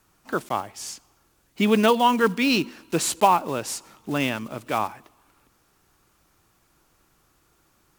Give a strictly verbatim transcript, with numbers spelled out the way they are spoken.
sacrifice. He would no longer be the spotless Lamb of God.